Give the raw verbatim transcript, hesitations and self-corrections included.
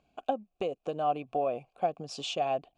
"A bit, the naughty boy," cried Missus Shadd.